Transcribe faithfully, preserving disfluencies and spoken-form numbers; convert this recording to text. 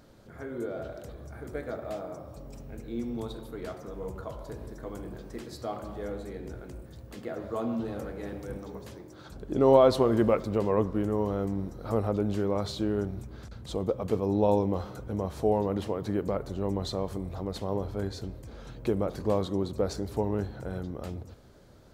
How, uh, how big a, a, an aim was it for you after the World Cup to, to come in and take the starting jersey and, and, and get a run there again wearing number three? You know, I just want to get back to enjoy my rugby. You know, um, I haven't had injury last year, and so a bit, a bit of a lull in my in my form. I just wanted to get back to enjoying myself and have a smile on my face, and getting back to Glasgow was the best thing for me. Um, and